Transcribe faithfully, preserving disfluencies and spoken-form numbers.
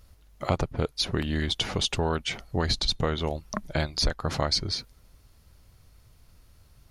Other pits were used for storage, waste disposal, and sacrifices.